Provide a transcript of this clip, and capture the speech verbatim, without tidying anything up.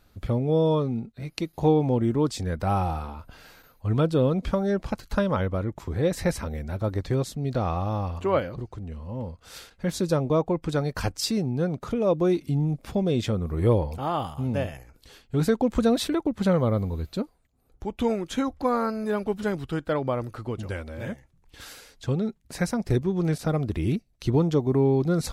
병원 히키코모리로 지내다 얼마 전 평일 파트타임 알바를 구해 세상에 나가게 되었습니다. 좋아요. 그렇군요. 헬스장과 골프장이 같이 있는 클럽의 인포메이션으로요. 아, 음. 네. 여기서의 골프장은 실내 골프장을 말하는 거겠죠? 보통 체육관이랑 골프장이 붙어있다고 말하면 그거죠. 네네. 네. 저는 세상 대부분의 사람들이 기본적으로는